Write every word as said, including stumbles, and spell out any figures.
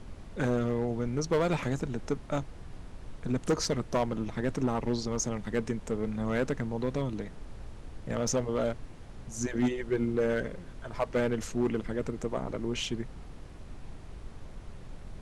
آه وبالنسبة بقى للحاجات اللي بتبقى اللي بتكسر الطعم، الحاجات اللي على الرز مثلا، الحاجات دي انت من هواياتك الموضوع ده ولا ايه؟ يعني مثلا بقى الزبيب، ال- الحبهان، الفول، الحاجات اللي بتبقى على الوش دي.